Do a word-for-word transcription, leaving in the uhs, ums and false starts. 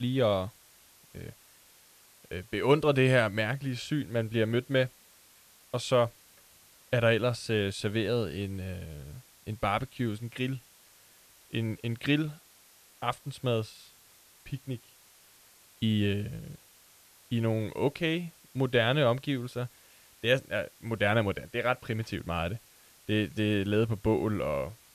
lige at øh, øh, beundre det her mærkelige syn, man bliver mødt med. Og så er der ellers øh, serveret en, øh, en barbecue, en grill. En, en grill aftensmads picnic i, øh, i nogle okay moderne omgivelser. Det er ja, moderne moderne. Det er ret primitivt meget af det. Det, det er lavet på bål og